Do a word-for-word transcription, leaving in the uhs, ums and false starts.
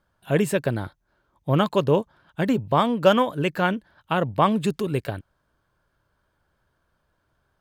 ᱟᱹᱲᱤᱥ ᱟᱠᱟᱱᱟ ᱾ ᱚᱱᱟ ᱠᱚᱫᱚ ᱟᱹᱰᱤ ᱵᱟᱝ ᱜᱟᱱᱚᱜ ᱞᱮᱠᱟᱱ ᱟᱨ ᱵᱟᱝ ᱡᱩᱛᱩᱜ ᱞᱮᱠᱟᱱ ᱾